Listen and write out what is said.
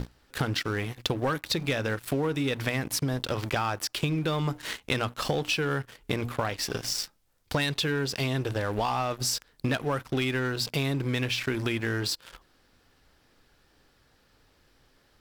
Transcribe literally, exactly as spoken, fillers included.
country to work together for the advancement of God's kingdom in a culture in crisis. Planters and their wives, network leaders and ministry leaders